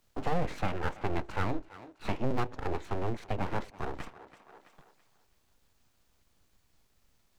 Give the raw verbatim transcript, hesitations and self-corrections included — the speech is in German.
Gleichsam auf dem Metall verhindert eine vernünftige Haftung.